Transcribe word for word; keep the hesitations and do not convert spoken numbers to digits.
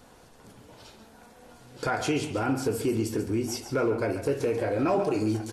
ca acești bani să fie distribuiți la localitățile care n-au primit